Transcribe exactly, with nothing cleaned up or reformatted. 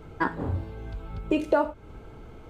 TikTok